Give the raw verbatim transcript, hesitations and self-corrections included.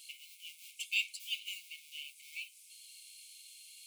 Come back to my home in Maybury.